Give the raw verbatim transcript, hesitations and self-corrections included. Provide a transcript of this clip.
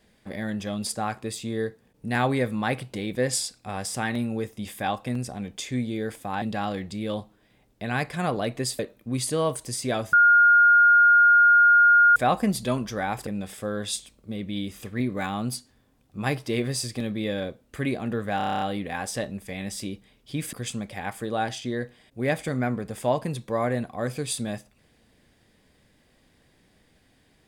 Aaron Jones stock this year. Now we have Mike Davis uh, signing with the Falcons on a two-year, five million dollars deal. And I kind of like this fit. We still have to see how... Th- Falcons don't draft in the first maybe three rounds. Mike Davis is going to be a pretty undervalued asset in fantasy. He fought Christian McCaffrey last year. We have to remember the Falcons brought in Arthur Smith.